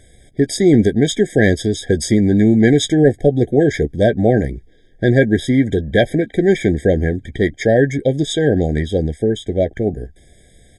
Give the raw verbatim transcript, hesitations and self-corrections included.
It seemed that Mister Francis had seen the new minister of public worship that morning, and had received a definite commission from him to take charge of the ceremonies on the first of October.